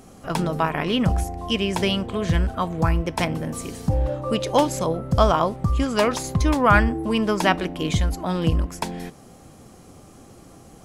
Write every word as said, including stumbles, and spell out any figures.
of Novara Linux, it is the inclusion of Wine dependencies, which also allow users to run Windows applications on Linux.